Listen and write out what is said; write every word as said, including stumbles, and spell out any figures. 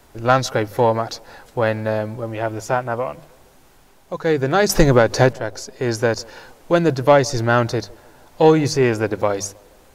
landscape format when, um, when we have the sat nav on. Okay, the nice thing about TETRAX is that when the device is mounted, all you see is the device.